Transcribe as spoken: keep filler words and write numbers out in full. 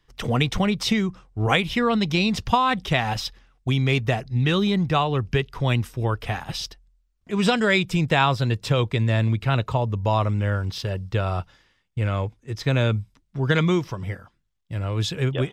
twenty twenty-two, right here on the Gains Podcast, we made that million-dollar Bitcoin forecast. It was under eighteen thousand a token then. We kind of called the bottom there and said, uh, you know, it's going to, we're going to move from here. You know, it was, it, yep. we,